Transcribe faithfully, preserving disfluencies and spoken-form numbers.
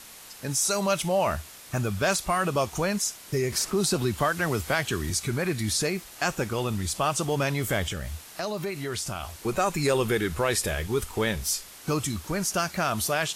and so much more. And the best part about Quince, they exclusively partner with factories committed to safe, ethical, and responsible manufacturing. Elevate your style without the elevated price tag with Quince. Go to quince.com slash